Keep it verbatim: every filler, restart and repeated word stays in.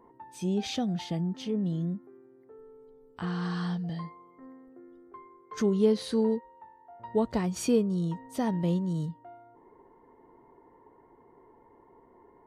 及圣神之名，阿们。主耶稣，我感谢你，赞美你。